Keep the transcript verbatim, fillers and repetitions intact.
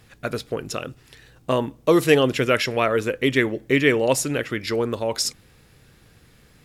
at this point in time. Um, other thing on the transaction wire is that A J A J Lawson actually joined the Hawks